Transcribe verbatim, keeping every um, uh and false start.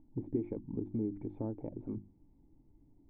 Miss Bishop was moved to sarcasm.